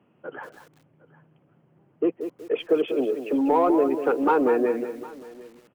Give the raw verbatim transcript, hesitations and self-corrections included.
یک اشکالش اینه که ما نویسن من نویسن